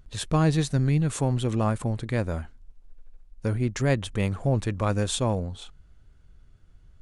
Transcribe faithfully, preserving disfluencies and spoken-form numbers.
despises the meaner forms of life altogether, though he dreads being haunted by their souls.